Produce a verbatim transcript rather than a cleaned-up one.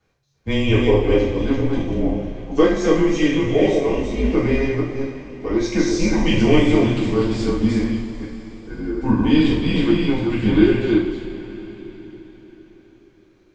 Sim, eu tô mesmo, é muito bom. Vai ser um dinheiro bom, não sim também, né? Parece que é cinco milhões né, que vai receber é, por mês, o vídeo vai ter um privilégio.